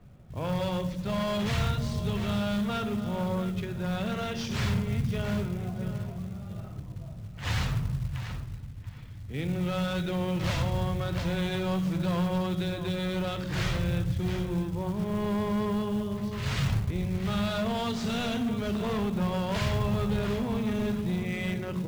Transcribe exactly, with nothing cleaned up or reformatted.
آفتاب است و قمر خاک درش می‌گردد، این قد و قامت افتاد درخت طوباست، این محاسن به خدا به روی دین